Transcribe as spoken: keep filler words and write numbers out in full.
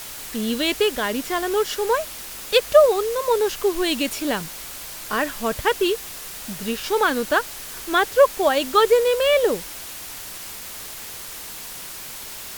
ফ্রিওয়েতে গাড়ি চালানোর সময় একটু অন্যমনস্ক হয়ে গেছিলাম, আর হঠাৎই দৃশ্যমানতা মাত্র কয়েক গজে নেমে এলো।